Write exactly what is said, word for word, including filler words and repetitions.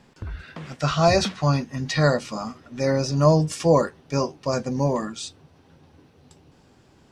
At the highest point in Tarifa there is an old fort built by the Moors.